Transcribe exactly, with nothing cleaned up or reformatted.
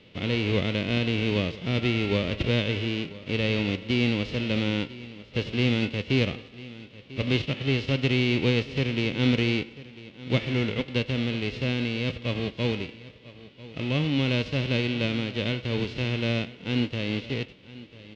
عليه وعلى آله وأصحابه وأتباعه إلى يوم الدين وسلم تسليما كثيرا. رب اشرح لي صدري ويسر لي أمري واحلل عقدة من لساني يفقه قولي. اللهم لا سهل إلا ما جعلته سهلا أنت إن شئت